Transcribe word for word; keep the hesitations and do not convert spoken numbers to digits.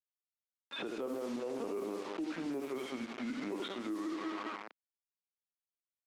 Cette femme n'a aucune facilité à accélérer.